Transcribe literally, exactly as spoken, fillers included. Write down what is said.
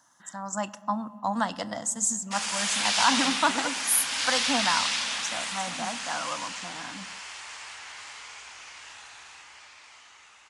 So I was like, oh, oh my goodness, this is much worse than I thought it was. But it came out. So my bed got a little tan.